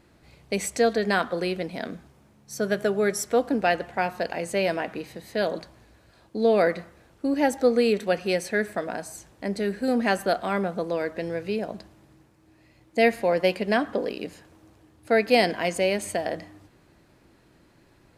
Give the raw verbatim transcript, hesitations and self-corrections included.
They still did not believe in him, so that the words spoken by the prophet Isaiah might be fulfilled. Lord, who has believed what he has heard from us, and to whom has the arm of the Lord been revealed? Therefore they could not believe. For again Isaiah said,